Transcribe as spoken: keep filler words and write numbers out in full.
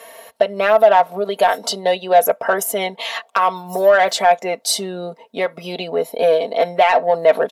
But now that I've really gotten to know you as a person, I'm more attracted to your beauty within, and that will never